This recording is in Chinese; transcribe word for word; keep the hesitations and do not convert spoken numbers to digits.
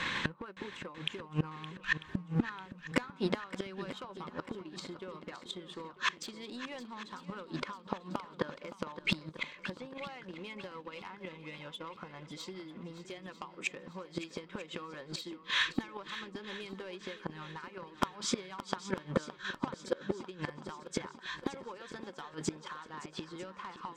会不求救呢？那刚提到这位受访的护理师就有表示说，其实医院通常会有一套通报的 S O P， 可是因为里面的维安人员有时候可能只是民间的保全或者是一些退休人士，那如果他们真的面对一些可能有拿有刀械要伤人的患者，不一定能招架。那如果又真的找了警察来，其实就太耗